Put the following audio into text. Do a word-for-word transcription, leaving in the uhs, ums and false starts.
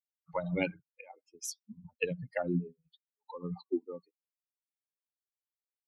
pueden ver a veces materia fecal de color oscuro que